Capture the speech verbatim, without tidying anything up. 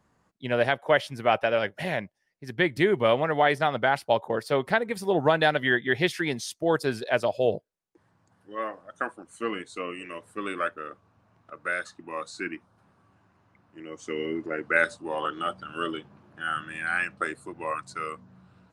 you know, they have questions about that. They're like, man, he's a big dude, but I wonder why he's not on the basketball court. So it kind of gives a little rundown of your, your history in sports as, as a whole. Well, I come from Philly, so, you know, Philly like a, a basketball city. You know, so it was like basketball or nothing, really. You know what I mean? I didn't play football until